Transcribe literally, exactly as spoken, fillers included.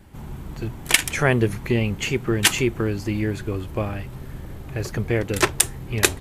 the trend of getting cheaper and cheaper as the years goes by, as compared to, you know,